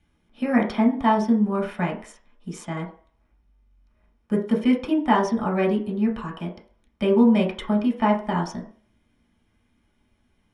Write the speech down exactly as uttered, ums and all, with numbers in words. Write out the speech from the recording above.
"Here are ten thousand more francs," he said. "With the fifteen thousand already in your pocket, they will make twenty-five thousand.